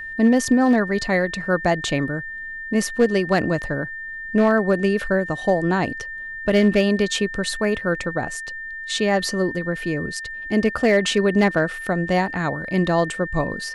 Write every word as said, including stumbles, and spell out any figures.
When Miss Milner retired to her bedchamber, Miss Woodley went with her. Nora would leave her the whole night, but in vain did she persuade her to rest. She absolutely refused, and declared she would never from that hour indulge repose.